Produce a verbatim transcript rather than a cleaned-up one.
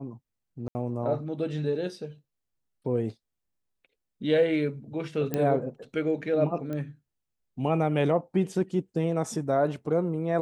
Não, Ela não. mudou de endereço? Foi. E aí, gostoso? É, Pegou, a- tu pegou o que lá pra ma- comer? mano, a melhor pizza que tem na cidade, pra mim, é